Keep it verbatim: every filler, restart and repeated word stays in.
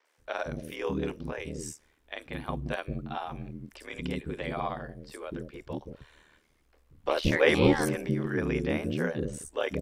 uh, feel in a place and can help them um, communicate who they are to other people. But sure labels can. can be really dangerous. Like,